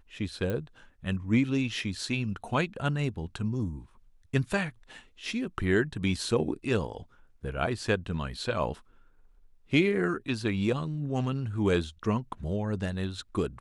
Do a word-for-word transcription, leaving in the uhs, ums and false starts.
she said, and really she seemed quite unable to move. In fact, she appeared to be so ill that I said to myself, "Here is a young woman who has drunk more than is good